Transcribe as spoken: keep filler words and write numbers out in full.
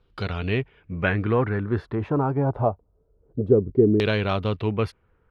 کرانے Bangalore railway station آ گیا تھا، جبکہ میرا ارادہ تو بس